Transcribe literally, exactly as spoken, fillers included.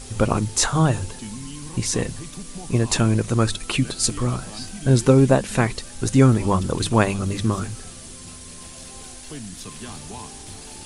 "But I'm tired," he said, in a tone of the most acute surprise, as though that fact was the only one that was weighing on his mind.